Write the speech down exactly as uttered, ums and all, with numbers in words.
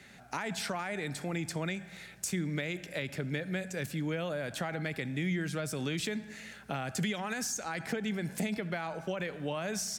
I tried in twenty twenty to make a commitment, if you will, uh, try to make a New Year's resolution. Uh, to be honest, I couldn't even think about what it was.